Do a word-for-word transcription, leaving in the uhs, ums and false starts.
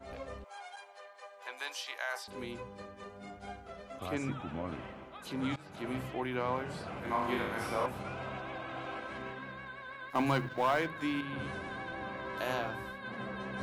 And then she asked me, can, can you give me forty dollars and I'll get it myself? I'm like, why the F